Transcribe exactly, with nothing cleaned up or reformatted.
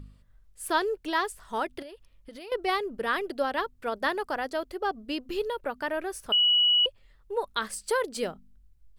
Sunglasses ହଟ୍‌ରେ ରେ-ବ୍ୟାନ୍ brand ଦ୍ୱାରା ପ୍ରଦାନ କରାଯାଉଥିବା ବିଭିନ୍ନ ପ୍ରକାରର ସୌନ୍ଦର୍ଯ୍ୟ ଦେଖି ମୁଁ ଆଶ୍ଚର୍ଯ୍ୟ।